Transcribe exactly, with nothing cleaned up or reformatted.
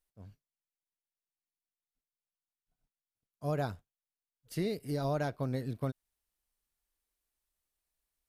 Ahora, sí, y ahora con el, con